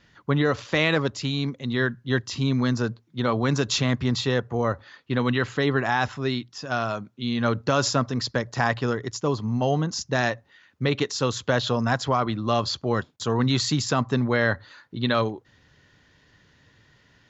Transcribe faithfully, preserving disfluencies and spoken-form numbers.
when you're a fan of a team and your your team wins a you know wins a championship, or you know when your favorite athlete uh, you know does something spectacular, it's those moments that make it so special, and that's why we love sports. Or when you see something where you know